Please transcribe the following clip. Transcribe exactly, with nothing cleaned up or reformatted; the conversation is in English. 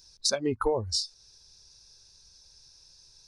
Semi-chorus.